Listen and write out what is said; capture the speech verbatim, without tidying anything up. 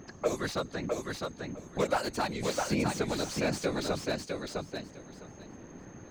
over something, over something? What about the time you've seen someone obsessed over something, over something?